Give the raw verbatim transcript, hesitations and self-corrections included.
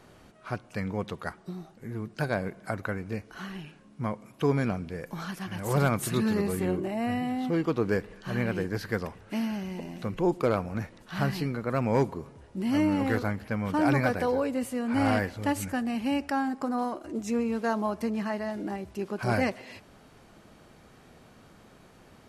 はちてんご とか、うん、高いアルカリで、はいまあ、透明なんでお肌がお肌がつるつるという、ね、そういうことでありがたいですけど、はいえー、遠くからもね阪神側からも多く、ね、お客さん来てもらってありがたいです。ファンの方多いですよね、はい、そうですね。確かね閉館この重油がもう手に入らないということで、はい